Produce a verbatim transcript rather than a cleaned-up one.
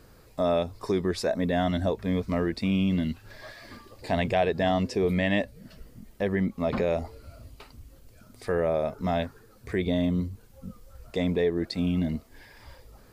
uh, Kluber sat me down and helped me with my routine and kind of got it down to a minute every like a for uh, my pregame game day routine, and